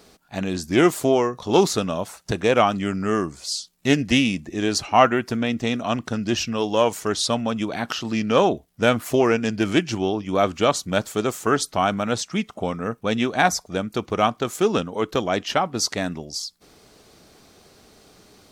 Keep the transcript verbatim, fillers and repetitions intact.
and is therefore close enough to get on your nerves. Indeed, it is harder to maintain unconditional love for someone you actually know than for an individual you have just met for the first time on a street corner when you ask them to put on tefillin or to light Shabbos candles.